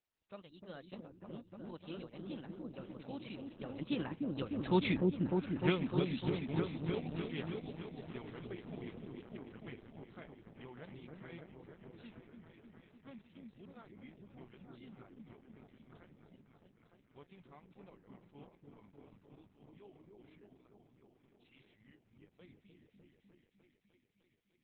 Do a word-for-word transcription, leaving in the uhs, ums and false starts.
装着一个旋转门，不停有人进来，有人出去，有人进来，有人出去，任何事情都是这样，有人被雇佣，有人被迫害，有人离开，有人进来。问题不在于有人进来，有人离开。我经常听到人们说，我们公司左右有时，其实也未必是。